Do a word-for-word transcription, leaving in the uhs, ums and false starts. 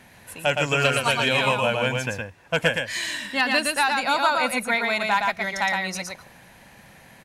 I have to learn how to play the oboe by Wednesday. Okay. Yeah, this, uh, the oboe is a great way to back up your entire music